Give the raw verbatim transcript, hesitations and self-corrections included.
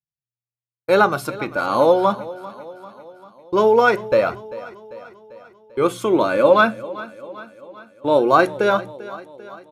Elämässä pitää olla low-lightteja. Jos sulla ei ole low-lightteja,